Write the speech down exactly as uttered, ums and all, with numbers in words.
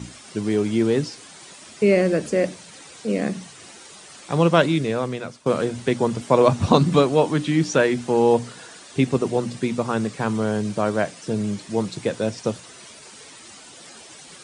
the real you is. Yeah, that's it. Yeah. And what about you, Neil? I mean, that's quite a big one to follow up on, but what would you say for people that want to be behind the camera and direct and want to get their stuff